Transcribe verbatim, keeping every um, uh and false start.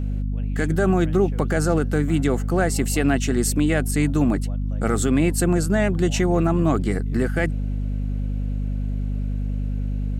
Когда мой друг показал это видео в классе, все начали смеяться и думать. Разумеется, мы знаем, для чего нам ноги. Для ход...